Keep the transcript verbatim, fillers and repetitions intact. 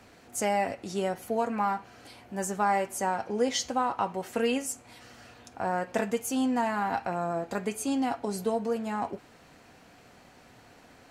Це є форма, називається лиштва або фриз, традиційне, традиційне оздоблення